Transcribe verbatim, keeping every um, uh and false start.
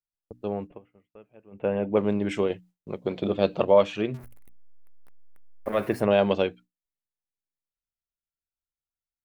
تمنتاشر. طيب حلو، انت يعني اكبر مني بشويه، انا كنت دفعه اربعة وعشرين. عملت إيه في ثانويه عامه طيب؟